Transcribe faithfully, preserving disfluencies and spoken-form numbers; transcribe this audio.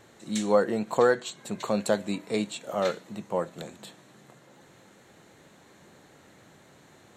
you are encouraged to contact the H R department.